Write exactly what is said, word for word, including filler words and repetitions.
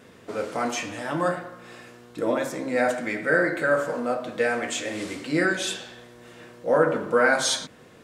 With a punch and hammer, the only thing you have to be very careful not to damage any of the gears or the brass.